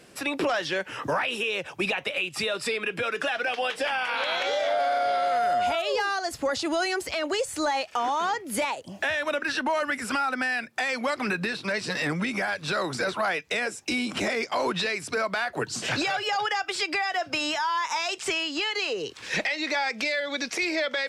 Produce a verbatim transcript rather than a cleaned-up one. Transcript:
pleasure right here. We got the A T L team in the building. Clap it up one time. Yeah. Hey, y'all. It's Portia Williams, and we slay all day. Hey, what up? This your boy, Ricky Smiley, man. Hey, welcome to Dish Nation, and we got jokes. That's right. S E K O J spelled backwards. Yo, yo, what up? It's your girl, the B R A T U D. And you got Gary with the T here, baby.